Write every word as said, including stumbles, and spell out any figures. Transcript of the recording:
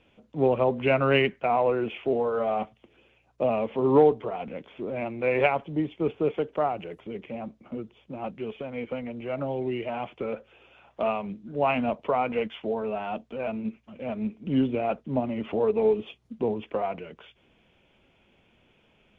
will help generate dollars for uh, uh, for road projects, and they have to be specific projects. They can't. It's not just anything in general. We have to um, line up projects for that and and use that money for those those projects.